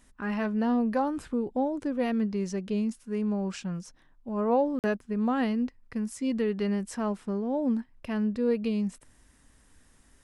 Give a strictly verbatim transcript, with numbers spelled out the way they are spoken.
I have now gone through all the remedies against the emotions, or all that the mind, considered in itself alone, can do against